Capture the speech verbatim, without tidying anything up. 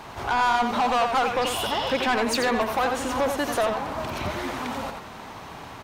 Um, although I'll probably post a picture on Instagram before this is posted, so